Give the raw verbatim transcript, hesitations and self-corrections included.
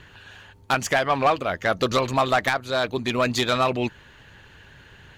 Ens quedem amb l'altre, que tots els maldecaps eh, continuen girant al voltant